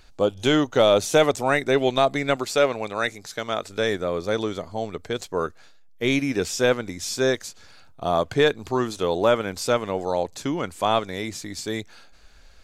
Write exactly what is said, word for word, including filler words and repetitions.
But Duke, uh, seventh ranked, they will not be number seven when the rankings come out today, though, as they lose at home to Pittsburgh, eighty to seventy-six. Uh, Pitt improves to eleven and seven overall, two and five in the A C C.